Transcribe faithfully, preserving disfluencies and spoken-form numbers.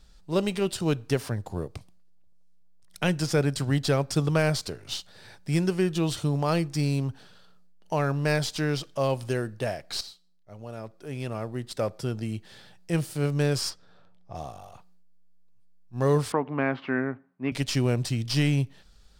Let me go to a different group. I decided to reach out to the masters, the individuals whom I deem are masters of their decks. I went out, you know, I reached out to the infamous uh, Merfolk Master, Nikachu M T G,